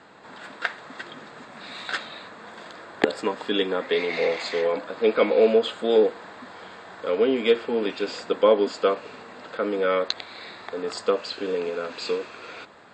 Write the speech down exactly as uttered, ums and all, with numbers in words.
that's not filling up anymore. So um, I think I'm almost full. Now when you get full, it just the bubbles stop coming out and it stops filling it up. So